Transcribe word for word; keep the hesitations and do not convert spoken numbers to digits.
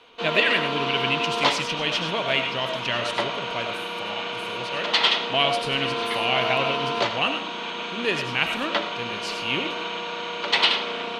Now they're in a little bit of an interesting situation as well. They drafted Jarvis Walker to play the four, the four sorry. Miles Turner's at the five, Halliburton's at the one. Then there's Mathurin, then there's Hield.